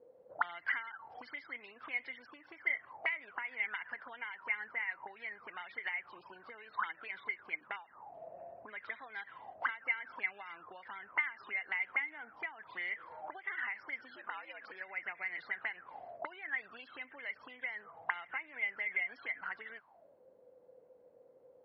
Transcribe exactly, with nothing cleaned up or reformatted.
呃，他其实是明天，这是星期四，代理发言人马克托纳将在国务院的情报室来举行最后一场电视简报。那么之后呢，他将前往国防大学来担任教职，不过他还是继续保有职业外交官的身份。国务院呢已经宣布了新任呃发言人的人选，他就是。